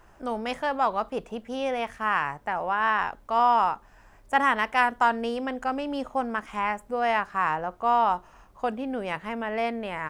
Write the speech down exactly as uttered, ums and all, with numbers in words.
หนูไม่เคยบอกว่าผิดที่พี่เลยค่ะแต่ว่าก็สถานการณ์ตอนนี้มันก็ไม่มีคนมาแคสด้วยอะค่ะแล้วก็คนที่หนูอยากให้มาเล่นเนี่ย